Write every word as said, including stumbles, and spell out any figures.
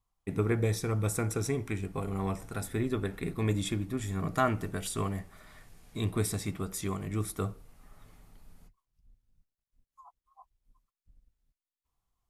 E dovrebbe essere abbastanza semplice poi una volta trasferito perché, come dicevi tu, ci sono tante persone in questa situazione, giusto?